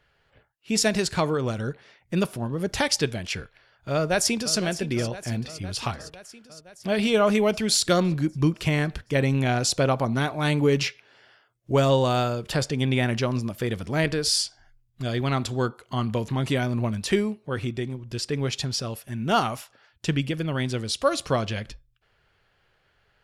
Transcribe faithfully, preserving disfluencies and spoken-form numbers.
He sent his cover letter in the form of a text adventure. Uh, that seemed to cement uh, the deal, to, and to, he was hired. Uh, he, you know, he went through Scum boot camp, getting uh, sped up on that language, while uh, testing Indiana Jones and the Fate of Atlantis. Uh, he went on to work on both Monkey Island one and two, where he ding- distinguished himself enough to be given the reins of his first project,